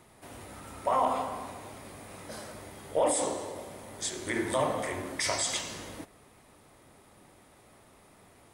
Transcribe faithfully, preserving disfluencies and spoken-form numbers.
Power. Also, will not bring trust.